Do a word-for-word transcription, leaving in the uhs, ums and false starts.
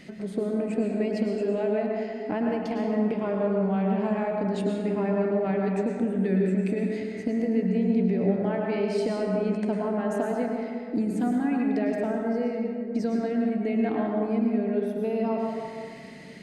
Bu sorunu çözmeye çalışıyorlar ve ben de kendim bir hayvanım var, her arkadaşımın bir hayvanı var ve çok üzülüyorum çünkü senin de dediğin gibi onlar bir eşya değil, tamamen sadece insanlar gibiler, sadece biz onların dillerini anlayamıyoruz ve